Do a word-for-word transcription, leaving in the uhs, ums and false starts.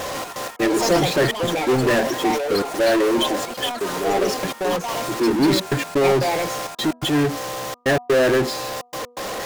And some sections in that particular evaluation section include research goals, procedure, apparatus,